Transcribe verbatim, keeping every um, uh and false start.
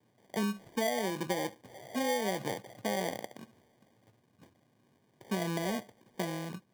and save their terrible time. Till next time.